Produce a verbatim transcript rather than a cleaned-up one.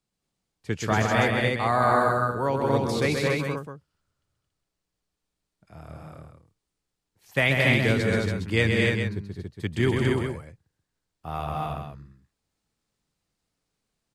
to try to make our world, world safer. Uh, thank you doesn't get in to, to, to do it. Um,